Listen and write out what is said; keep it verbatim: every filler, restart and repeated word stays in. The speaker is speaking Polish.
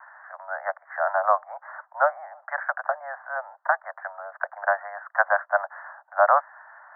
jakichś analogii. No i pierwsze pytanie jest takie, czym w takim razie jest Kazachstan dla Rosji?